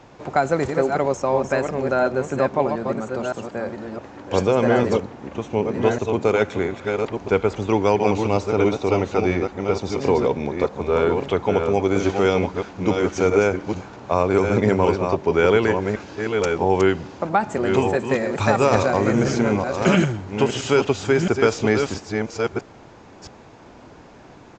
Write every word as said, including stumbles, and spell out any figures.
Pokazali ste upravo sa ovom pesmom da se dopalo ljudima to što ste... Pa da, to smo dosta puta rekli. Te pesme s drugog albuma su nastale u isto vreme kad i pesme sa prvog albumu, tako da je to je komotno mogo da izađe kao jedan dupli ce de, ali nije malo smo to podelili. Pa bacili li ste te? Pa da, ali mislim, to su sve iste pesme, isti s tim.